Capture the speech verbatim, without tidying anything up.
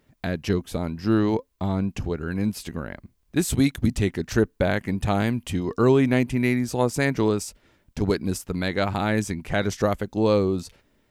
at Jokes on Drew on Twitter and Instagram. This week, we take a trip back in time to early nineteen eighties Los Angeles to witness the mega highs and catastrophic lows